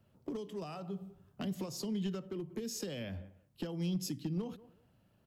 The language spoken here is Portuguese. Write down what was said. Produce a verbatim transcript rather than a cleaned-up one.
Por outro lado, a inflação medida pelo P C E, que é o índice que norteia